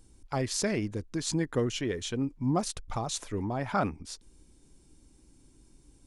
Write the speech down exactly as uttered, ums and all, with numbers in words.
I say that this negotiation must pass through my hands.